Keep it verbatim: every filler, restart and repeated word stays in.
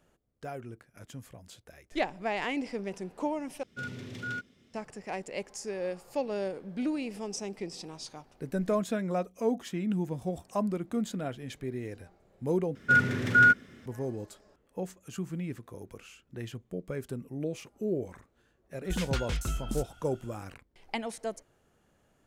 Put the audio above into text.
Duidelijk uit zijn Franse tijd. Ja, wij eindigen met een korenveld. tachtig uit de echt uh, volle bloei van zijn kunstenaarschap. De tentoonstelling laat ook zien hoe Van Gogh andere kunstenaars inspireerde. Mode bijvoorbeeld. Of souvenirverkopers. Deze pop heeft een los oor. Er is nogal wat Van Gogh koopwaar. En of dat